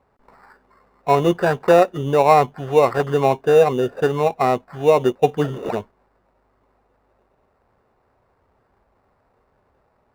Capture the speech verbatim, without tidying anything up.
En aucun cas, il n'aura un pouvoir réglementaire, mais seulement un pouvoir de proposition.